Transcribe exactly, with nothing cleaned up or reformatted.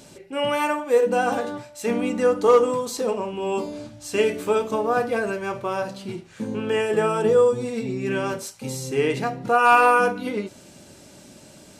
Não era verdade, você me deu todo o seu amor. Sei que foi covardia da minha parte, melhor eu ir antes que seja tarde.